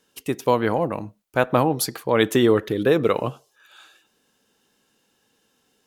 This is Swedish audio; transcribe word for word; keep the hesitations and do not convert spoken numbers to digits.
riktigt var vi har dem. Pat Mahomes är kvar i tio år till, det är bra.